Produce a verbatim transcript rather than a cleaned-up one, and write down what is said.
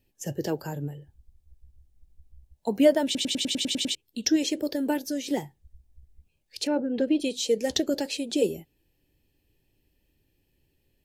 zapytał Karmel. Obiadam się i czuję się potem bardzo źle. Chciałabym dowiedzieć się, dlaczego tak się dzieje.